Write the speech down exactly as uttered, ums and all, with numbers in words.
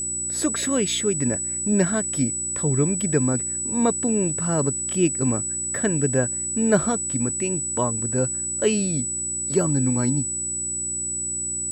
ꯁꯨꯛꯁꯣꯏ-ꯁꯣꯏꯗꯅ ꯅꯍꯥꯛꯀꯤ ꯊꯧꯔꯝꯒꯤꯗꯃꯛ ꯃꯄꯨꯡ ꯐꯥꯕ ꯀꯦꯛ ꯑꯃ ꯈꯟꯕꯗ ꯅꯍꯥꯛꯀꯤ ꯃꯇꯦꯡ ꯄꯥꯡꯕꯗ ꯑꯩ ꯌꯥꯝꯅ ꯅꯨꯡꯉꯥꯏꯅꯤ꯫